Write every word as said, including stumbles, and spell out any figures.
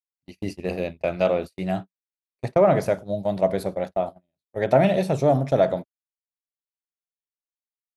difíciles de entender del cine. Está bueno que sea como un contrapeso para Estados Unidos. Porque también eso ayuda mucho a la